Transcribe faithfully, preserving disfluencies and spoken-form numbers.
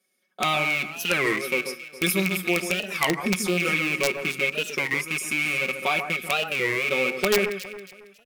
Um, so anyways, folks, this one's a sports set. How concerned are you about Kuzmenko's struggles this season at a five point five million dollars player?